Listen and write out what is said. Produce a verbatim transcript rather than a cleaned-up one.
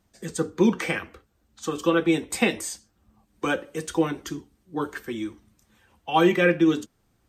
It's a boot camp, so it's going to be intense, but it's going to work for you. All you got to do is